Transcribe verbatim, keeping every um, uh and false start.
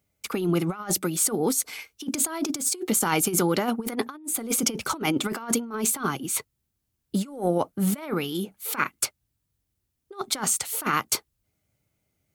cream with raspberry sauce, he decided to supersize his order with an unsolicited comment regarding my size. "You're very fat." Not just fat,